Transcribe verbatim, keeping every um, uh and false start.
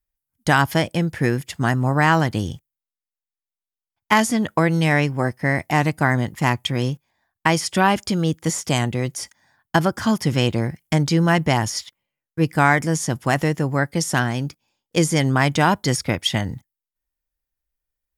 DAFA improved my morality. As an ordinary worker at a garment factory, I strive to meet the standards of a cultivator and do my best, regardless of whether the work assigned is in my job description.